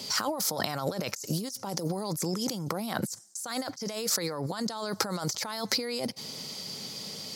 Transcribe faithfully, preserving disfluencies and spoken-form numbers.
powerful analytics used by the world's leading brands. Sign up today for your one dollar per month trial period